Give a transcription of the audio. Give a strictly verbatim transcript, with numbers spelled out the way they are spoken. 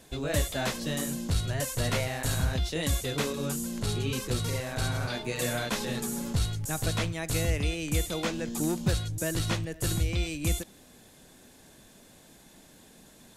ሕይወታችን መጠለያችን ትሁን ኢትዮጵያ ሀገራችን ናፈቀኝ ሀገሬ የተወለድኩበት በልጅነት እድሜ